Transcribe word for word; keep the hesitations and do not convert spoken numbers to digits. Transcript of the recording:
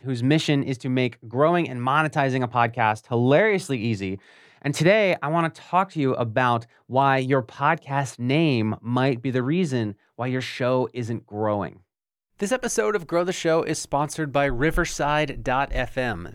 whose mission is to make growing and monetizing a podcast hilariously easy. And today, I want to talk to you about why your podcast name might be the reason why your show isn't growing. This episode of Grow the Show is sponsored by Riverside dot f m.